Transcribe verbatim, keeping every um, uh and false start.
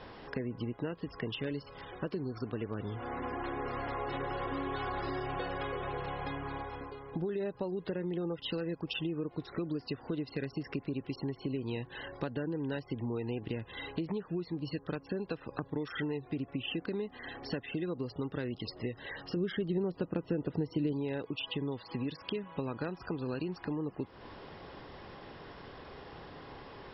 ковид девятнадцать скончались от иных заболеваний. Более полутора миллионов человек учли в Иркутской области в ходе всероссийской переписи населения, по данным на седьмое ноября. Из них восемьдесят процентов опрошенные переписчиками сообщили в областном правительстве. Свыше девяноста процентов населения учтено в Свирске, Полаганском, Заларинском и Накутском.